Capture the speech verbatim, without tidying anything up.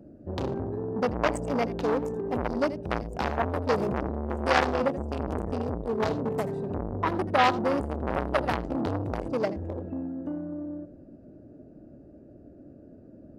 The test electrodes and the lid plates are autoclaving. They are made of stainless steel to avoid infection. On the top there is a for attaching the test electrode.